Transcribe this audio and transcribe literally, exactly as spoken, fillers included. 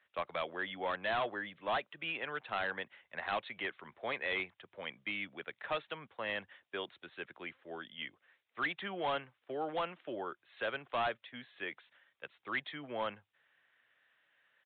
Talk about where you are now, where you'd like to be in retirement, and how to get from point A to point B with a custom plan built specifically for you. three two one, four one four, seven five two six. That's three two one,